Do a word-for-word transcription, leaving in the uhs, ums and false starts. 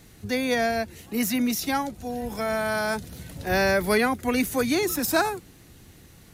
Des, euh, les émissions pour, euh, euh, voyons, pour les foyers, c'est ça?